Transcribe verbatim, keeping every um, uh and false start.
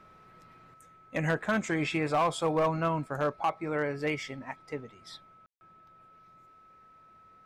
In her country she is also well known for her popularization activities.